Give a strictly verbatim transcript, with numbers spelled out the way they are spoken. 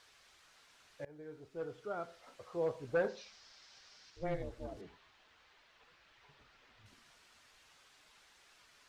And there's a set of straps across the bench. Right inside.